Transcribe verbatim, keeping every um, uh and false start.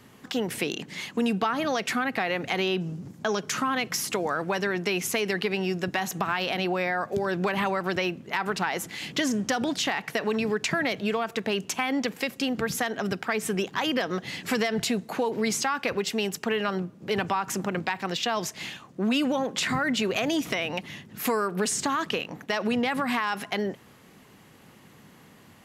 fee. When you buy an electronic item at a electronics store, whether they say they're giving you the best buy anywhere or what, however they advertise, just double check that when you return it, you don't have to pay ten to fifteen percent of the price of the item for them to, quote, restock it, which means put it on in a box and put it back on the shelves. We won't charge you anything for restocking. That we never have, and